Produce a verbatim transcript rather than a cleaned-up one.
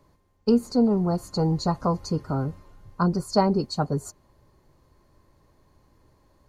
Eastern and Western Jakalteko understand each other's